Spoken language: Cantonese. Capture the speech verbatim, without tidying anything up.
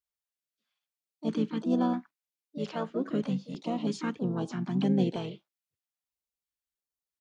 你哋快啲啦，二舅父佢哋而家喺沙田圍站等緊你哋。